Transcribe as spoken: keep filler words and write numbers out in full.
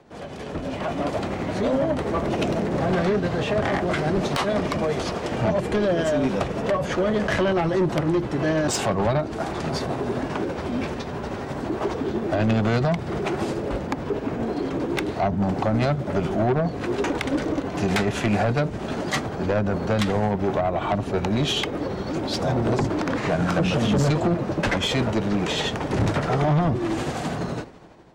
انا هنا ده شاهد واحنا هنمسك فيها مش كويس. اقف كده تقف شويه خلال على الانترنت ده اصفر ورق عينيه بيضه عظم مقنير بالقوره تلاقي فيه الهدب. الهدب ده اللي هو بيبقى على حرف الريش. استنى بس يعني لما تمسكه يشد الريش. اها